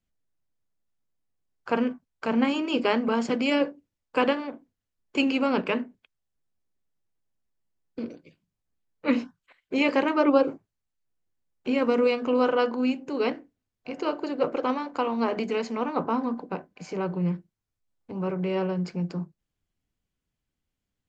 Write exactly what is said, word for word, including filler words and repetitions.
Karena karena ini kan bahasa dia kadang tinggi banget kan? Mhm. Iya karena baru baru iya baru yang keluar lagu itu kan. Itu aku juga pertama kalau nggak dijelasin orang nggak paham aku Kak, isi lagunya, yang baru dia launching itu.